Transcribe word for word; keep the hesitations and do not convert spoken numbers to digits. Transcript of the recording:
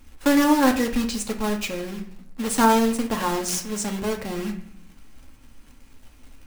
For now, after Peach's departure, the silence of the house was unbroken.